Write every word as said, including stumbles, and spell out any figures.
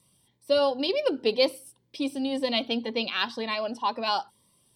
So maybe the biggest piece of news, and I think the thing Ashley and I want to talk about